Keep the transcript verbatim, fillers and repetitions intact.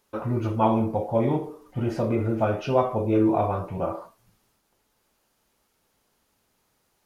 klucz w małym pokoju, który sobie wywalczyła po wielu awanturach.